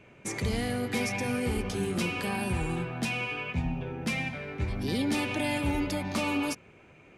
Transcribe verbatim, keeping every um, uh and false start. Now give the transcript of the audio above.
Creo que estoy equivocado y me pregunto cómo